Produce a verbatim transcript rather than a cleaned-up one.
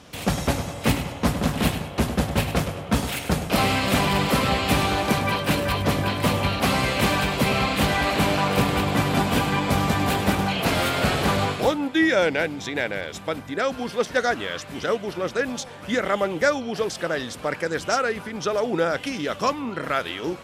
Bon dia, nans i nenes! Pentineu-vos les lleganyes, poseu-vos les dents i arremangueu-vos els cabells, perquè des d'ara i fins a la una, aquí a Com Ràdio,